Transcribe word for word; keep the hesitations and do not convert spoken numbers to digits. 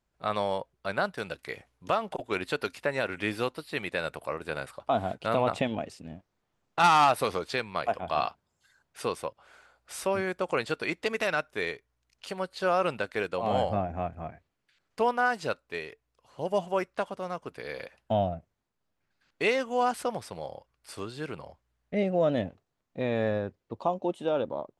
あの、あれなんて言うんだっけ？バンコクよりちょっと北にあるリゾート地みたいなところあるじゃないですか。はいはい。なんなん北はチェンマイですね。ああー、そうそう、チェンマイはいはいはい。とか、そうそう。そういうところにちょっと行ってみたいなって気持ちはあるんだけれども、はいはいはいはい。東南アジアってほぼほぼ行ったことなくて、はい。英語はそもそも通じるの？英語はね、えーっと、観光地であれば